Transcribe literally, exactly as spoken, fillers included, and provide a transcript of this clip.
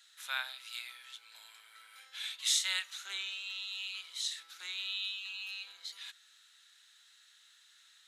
five years more. You said please, please.